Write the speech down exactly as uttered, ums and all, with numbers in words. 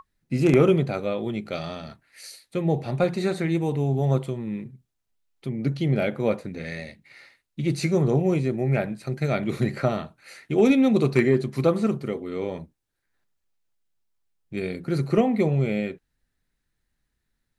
이제 여름이 다가오니까 좀 뭐 반팔 티셔츠를 입어도 뭔가 좀, 좀 느낌이 날 것 같은데 이게 지금 너무 이제 몸이 안, 상태가 안 좋으니까 이 옷 입는 것도 되게 좀 부담스럽더라고요. 예, 그래서 그런 경우에